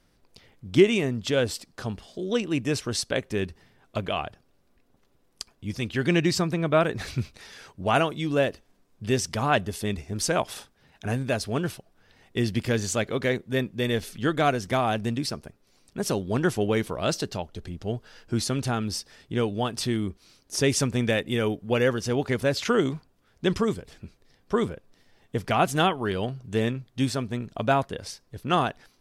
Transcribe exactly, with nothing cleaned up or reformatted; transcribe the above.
Gideon just completely disrespected a God. You think you're going to do something about it? Why don't you let this God defend himself? And I think that's wonderful, is because it's like, okay, then, then if your God is God, then do something. And that's a wonderful way for us to talk to people who sometimes, you know, want to say something that, you know, whatever, and say, well, okay, if that's true, then prove it. Prove it. If God's not real, then do something about this. If not,